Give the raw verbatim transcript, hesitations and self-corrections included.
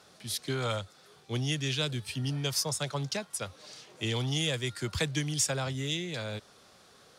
puisque euh, on y est déjà depuis mille neuf cent cinquante-quatre et on y est avec près de deux mille salariés. Euh,